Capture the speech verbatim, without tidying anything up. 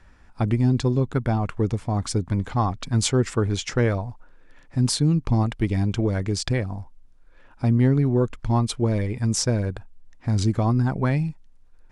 I began to look about where the fox had been caught and search for his trail, and soon Pont began to wag his tail. I merely worked Pont's way and said, "Has he gone that way?"